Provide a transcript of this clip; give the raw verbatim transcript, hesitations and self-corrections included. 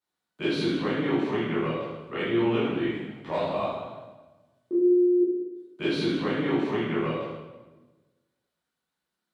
This is Radio Free Europe, Radio Liberty, Praha. This is Radio Free Europe.